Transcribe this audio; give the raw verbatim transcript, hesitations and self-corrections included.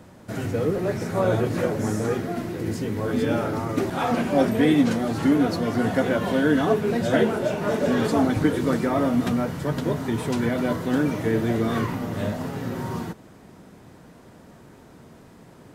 I like the color. I just got my leg. You can see Mark. Yeah. I was baiting when I was doing this when I was going to cut that flaring off. Thanks, right? And some of my pictures I got on, on that truck book, they show they have that flaring. Okay, leave it on. Yeah.